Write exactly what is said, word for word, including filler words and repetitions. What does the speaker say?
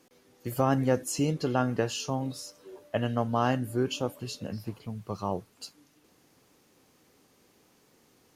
Wir waren jahrzehntelang der Chance einer normalen wirtschaftlichen Entwicklung beraubt.